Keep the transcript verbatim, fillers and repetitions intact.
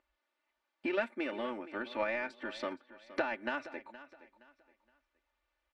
He left me alone with her, so I asked her some diagnostic